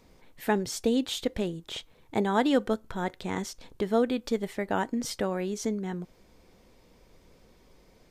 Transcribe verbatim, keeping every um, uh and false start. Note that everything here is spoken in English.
From Stage to Page, an audiobook podcast devoted to the forgotten stories and memoirs.